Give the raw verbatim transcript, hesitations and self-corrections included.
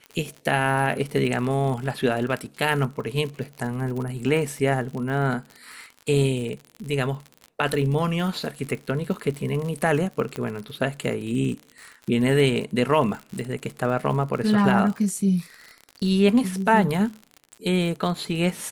Está, este, digamos, la Ciudad del Vaticano, por ejemplo, están algunas iglesias, algunas, eh, digamos, patrimonios arquitectónicos que tienen en Italia, porque bueno, tú sabes que ahí viene de, de Roma, desde que estaba Roma por esos Claro lados. que sí. Y en Sí, sí, sí. España eh, consigues